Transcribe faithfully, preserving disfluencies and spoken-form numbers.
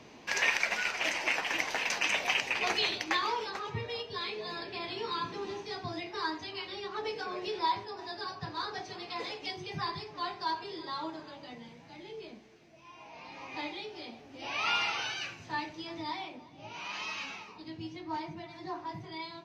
Okay, now यहाँ पे मैं एक लाइन कह रही हूँ, आपने मुझे इसके अपोजिट में आंसर कहना है। यहाँ पे कहूँगी लाइफ का मतलब, तो आप तमाम बच्चों ने कहना है कि इसके साथ एक वर्ड काफी लाउड होकर करना है। कर लेंगे? कर लेंगे? स्टार्ट किया जाए? ये जो पीछे बॉयज बैठे हैं जो हंस रहे हैं